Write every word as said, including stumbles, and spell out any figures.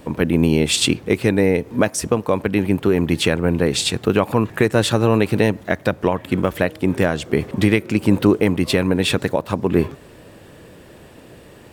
Company নিয়ে এসেছি। এখানে ম্যাক্সিমাম কোম্পানির কিন্তু এমডি চেয়ারম্যানরা এসছে। তো যখন ক্রেতা সাধারণ এখানে একটা প্লট কিংবা ফ্ল্যাট কিনতে আসবে, ডিরেক্টলি কিন্তু এমডি চেয়ারম্যানের সাথে কথা বলে